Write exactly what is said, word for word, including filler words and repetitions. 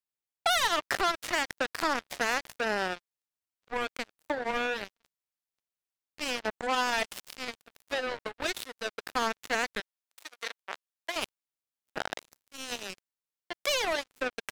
you know, contract for contract, uh, working for and being obliged to fulfill the wishes of the contract are two different things. Uh, the, the dealings of the